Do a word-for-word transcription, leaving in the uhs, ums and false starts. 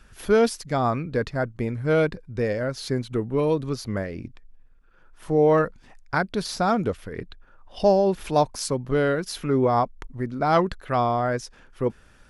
first gun that had been heard there since the world was made. For at the sound of it, whole flocks of birds flew up with loud cries from